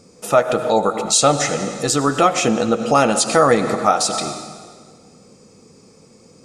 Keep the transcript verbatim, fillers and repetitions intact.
The effect of overconsumption is a reduction in the planet's carrying capacity.